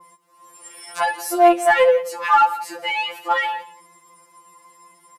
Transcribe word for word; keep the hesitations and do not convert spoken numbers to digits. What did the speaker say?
I'm so excited to have today flying.